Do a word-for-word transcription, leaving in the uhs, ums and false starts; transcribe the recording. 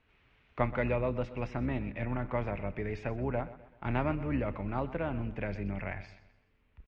Com que allò del desplaçament era una cosa ràpida i segura, anaven d'un lloc a un altre en un tres i no res.